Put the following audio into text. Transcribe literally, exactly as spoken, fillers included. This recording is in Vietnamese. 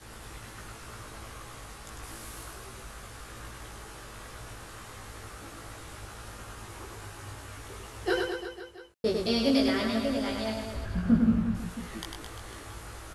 Ê, cái này lại nha, cái này lại nha.